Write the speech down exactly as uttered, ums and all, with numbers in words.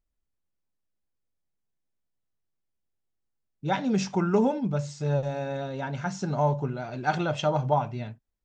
يعني مش كلهم، بس آه، يعني حاسس ان اه كل الاغلب شبه بعض يعني.